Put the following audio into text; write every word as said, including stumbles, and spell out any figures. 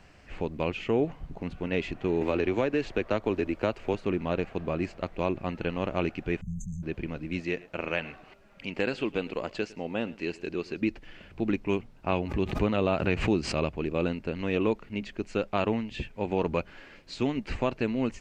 Fotbal Show, cum spuneai și tu, Valeriu Vaide, spectacol dedicat fostului mare fotbalist, actual antrenor al echipei de prima divizie Rennes. Interesul pentru acest moment este deosebit. Publicul a umplut până la refuz sala polivalentă. Nu e loc nici cât să arunci o vorbă. Sunt foarte mulți